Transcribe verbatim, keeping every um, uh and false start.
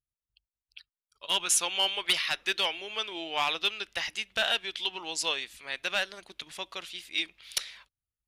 اه بس هم هم بيحددوا عموما، وعلى ضمن التحديد بقى بيطلبوا الوظائف. ما هي ده بقى اللي انا كنت بفكر فيه في ايه.